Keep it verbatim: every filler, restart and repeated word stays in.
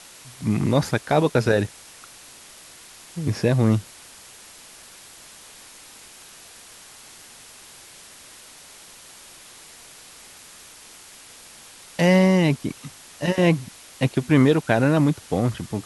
Nossa, acaba com a série. Isso é ruim. É que, é, é que o primeiro cara era muito bom, tipo,